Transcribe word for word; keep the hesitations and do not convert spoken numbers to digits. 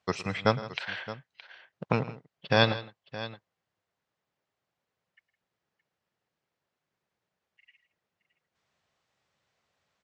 kursunu falan. Ama Yani yani